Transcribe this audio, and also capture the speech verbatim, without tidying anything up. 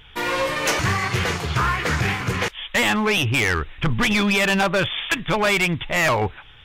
Stan Lee here to bring you yet another scintillating tale